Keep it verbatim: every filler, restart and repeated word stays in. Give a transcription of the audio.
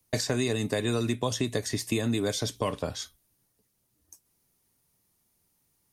Per accedir a l'interior del dipòsit existien diverses portes.